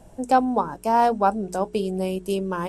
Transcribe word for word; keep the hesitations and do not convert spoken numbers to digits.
金華街搵唔到便利店買